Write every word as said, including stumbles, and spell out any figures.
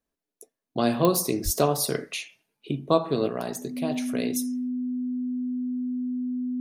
By hosting Star Search, he popularized the catchphrase